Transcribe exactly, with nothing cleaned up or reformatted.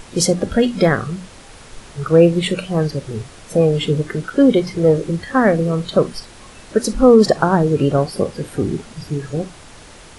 She set the plate down and gravely shook hands with me, saying she had concluded to live entirely on toast, but supposed I would eat all sorts of food, as usual.